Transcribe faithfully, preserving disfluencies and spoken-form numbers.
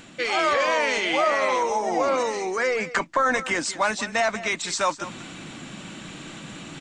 Hey, hey, whoa, whoa, hey, Copernicus, why don't you navigate yourself to...